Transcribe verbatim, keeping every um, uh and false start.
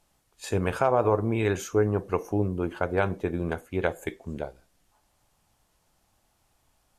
semejaba dormir el sueño profundo y jadeante de una fiera fecundada.